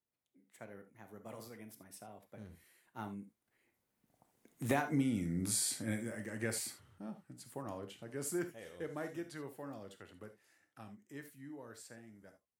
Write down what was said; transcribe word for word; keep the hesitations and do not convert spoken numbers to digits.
try to have rebuttals against myself. But um, that means, and I, I guess, well, it's a foreknowledge. I guess it, it might get to a foreknowledge question. But um, if you are saying that